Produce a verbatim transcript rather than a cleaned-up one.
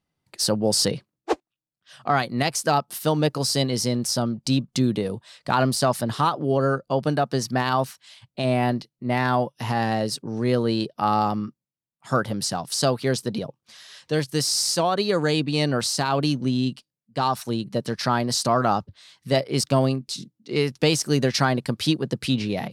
So we'll see. All right, next up, Phil Mickelson is in some deep doo-doo. Got himself in hot water, opened up his mouth, and now has really um, hurt himself. So here's the deal. There's this Saudi Arabian or Saudi league, golf league that they're trying to start up that is going to, it's basically they're trying to compete with the P G A.